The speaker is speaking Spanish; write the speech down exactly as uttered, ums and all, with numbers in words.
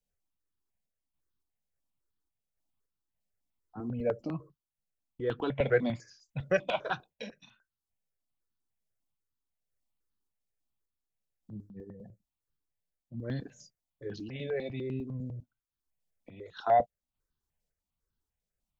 Ah, mira tú. ¿Y a cuál perteneces? Eh, ¿Cómo es? Slytherin, eh, Huff-